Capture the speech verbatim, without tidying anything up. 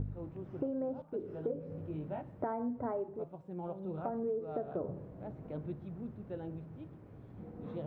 He may speak six, time type, pas forcément l'orthographe, conway circle. C'est qu'un petit bout de toute la linguistique.